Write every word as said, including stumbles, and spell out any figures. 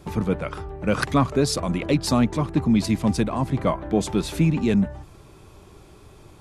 verwittig. Rig klagtes aan die Uitsaai Klagtekommissie van Suid-Afrika, posbus vier een